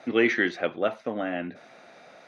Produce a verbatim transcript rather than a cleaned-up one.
Glaciers have left the land.